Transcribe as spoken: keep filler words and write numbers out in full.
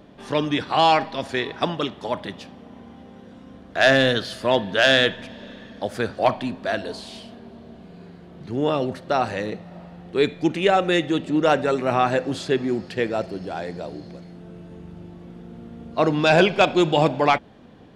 from the hearth of a humble cottage as from that of a haughty palace. धुआं उठता है तो एक कुटिया में जो चूरा जल रहा है उससे भी उठेगा तो जाएगा ऊपर। और महल का कोई बहुत बड़ा